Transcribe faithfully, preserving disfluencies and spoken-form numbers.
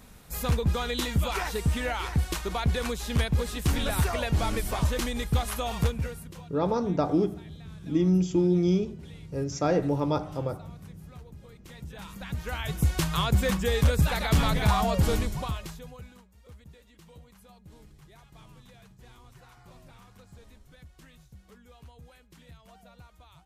Sango gun liver, Shakira. To bad demo she make she feel like kill by me for she mini custom. Rahman Daud, Lim Soo Ngee, and Syed Muhammad Ahmad.